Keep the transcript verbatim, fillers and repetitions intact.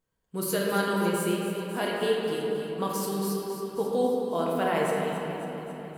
مسلمانوں میں سے ہر ایک کے مخصوص حقوق اور فرائض ہیں۔